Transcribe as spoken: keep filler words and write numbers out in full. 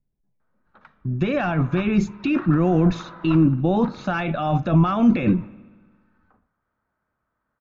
There are very steep roads in both sides of the mountain.